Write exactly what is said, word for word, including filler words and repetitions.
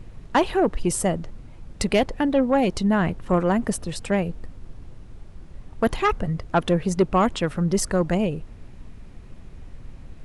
"I hope," he said, "to get under way tonight for Lancaster Strait." What happened after his departure from Disco Bay?